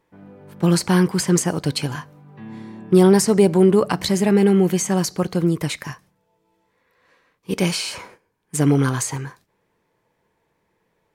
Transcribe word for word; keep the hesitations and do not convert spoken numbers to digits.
V polospánku jsem se otočila. Měl na sobě bundu a přes rameno mu visela sportovní taška. Jdeš, zamumlala jsem.